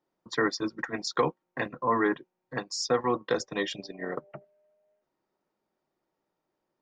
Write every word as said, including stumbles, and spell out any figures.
Services between Skopje and Ohrid and several destinations in Europe.